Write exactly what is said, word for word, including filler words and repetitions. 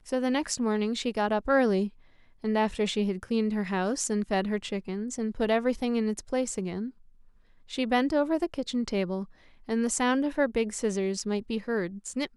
So the next morning she got up early, and after she had cleaned her house and fed her chickens and put everything in its place again, she bent over the kitchen table, and the sound of her big scissors might be heard snip,